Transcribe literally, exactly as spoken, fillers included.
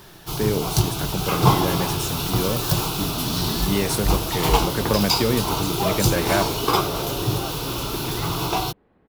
pero sí está comprometida en ese sentido y, y eso es lo que, lo que prometió y entonces lo tiene que entregar.